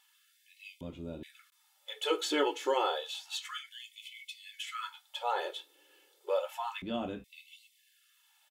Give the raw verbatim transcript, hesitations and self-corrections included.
Much of that. It took several tries. The string broke a few times trying to tie it, but I finally got it.